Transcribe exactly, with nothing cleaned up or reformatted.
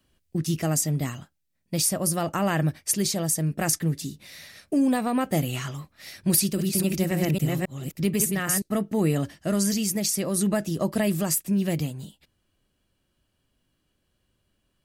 Utíkala jsem dál. Než se ozval alarm, slyšela jsem prasknutí. Únava materiálu. Musí to být někde ve ventilu. Kdyby si nás propojil, rozřízneš si o zubatý okraj vlastní vedení.